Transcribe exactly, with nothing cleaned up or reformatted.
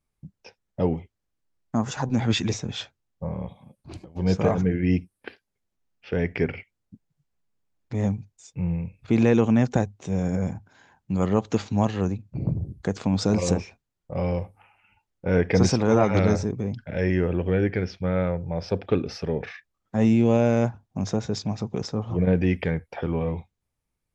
أوي. ما فيش حد ما يحبش اليسا يا باشا. اه، أغنية يا عم الصراحه بيك، فاكر. جامد. مم. في اللي هي الاغنيه بتاعت آه، جربت في مره دي، كانت في مسلسل اه اه آه، كان مسلسل غادة عبد اسمها. الرازق باين. ايوه، الاغنيه دي كان اسمها مع سبق الاصرار. ايوه، مسلسل اسمه سوق الاصرار. الاغنيه دي كانت حلوه قوي.